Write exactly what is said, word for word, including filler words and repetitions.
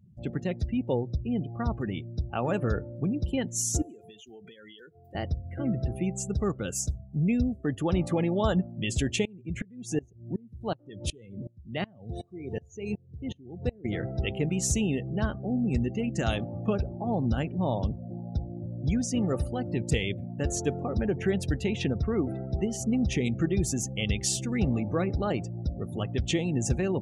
to protect people and property. However, when you can't see a visual barrier, that kind of defeats the purpose. New for twenty twenty-one, Mister Chain introduces Reflective Chain. Now, create a safe visual barrier that can be seen not only in the daytime, but all night long. Using reflective tape that's Department of Transportation approved, this new chain produces an extremely bright light. Reflective Chain is available